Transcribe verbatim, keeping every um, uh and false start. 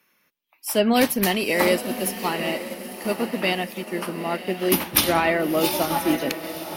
Similar to many areas with this climate, Copacabana features a markedly drier low-sun season.